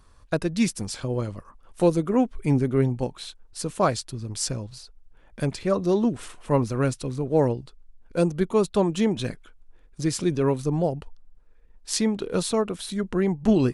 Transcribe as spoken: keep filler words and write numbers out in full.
At a distance, however, for the group in the green box sufficed to themselves, and held aloof from the rest of the world, and because Tom Jim Jack, this leader of the mob, seemed a sort of supreme bully